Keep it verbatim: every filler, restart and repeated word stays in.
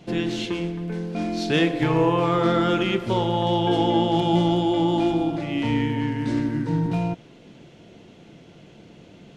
His sheep securely fold.